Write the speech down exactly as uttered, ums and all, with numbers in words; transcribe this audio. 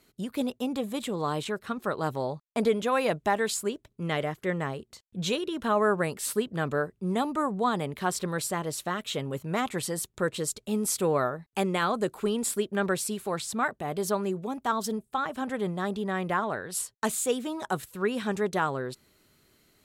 you can individualize your comfort level and enjoy a better sleep night after night. J D Power ranks Sleep Number number one in customer satisfaction with mattresses purchased in-store. And now the Queen Sleep Number C four Smart Bed is only one thousand five hundred ninety-nine dollars, a saving of three hundred dollars.